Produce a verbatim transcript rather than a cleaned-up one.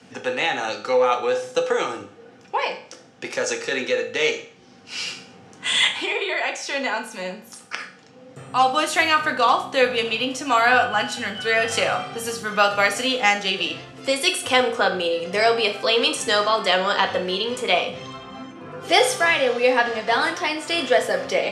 the banana go out with the prune. Why? Because it couldn't get a date. Here are your extra announcements. All boys trying out for golf, there will be a meeting tomorrow at lunch in room three oh two. This is for both varsity and J V. Physics Chem Club meeting. There will be a flaming snowball demo at the meeting today. This Friday, we are having a Valentine's Day dress-up day.